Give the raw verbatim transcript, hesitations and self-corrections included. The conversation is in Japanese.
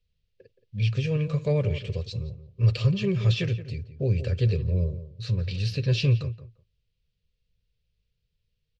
陸上に関わる人たちの、まあ、単純に走るっていう行為だけでも、その技術的な進化